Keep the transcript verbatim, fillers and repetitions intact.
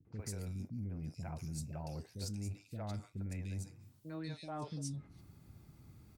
It's like a million thousand dollars, doesn't he, John? It's amazing. Million thousand.